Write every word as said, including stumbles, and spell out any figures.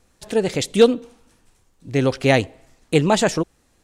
de gestión de los que hay, el más absoluto.